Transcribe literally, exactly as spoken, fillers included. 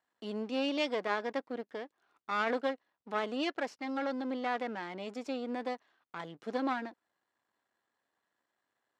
ഇന്ത്യയിലെ ഗതാഗതക്കുരുക്ക് ആളുകൾ വലിയ പ്രശ്നങ്ങളൊന്നുമില്ലാതെ മാനേജ് ചെയ്യുന്നത് അത്ഭുതമാണ്.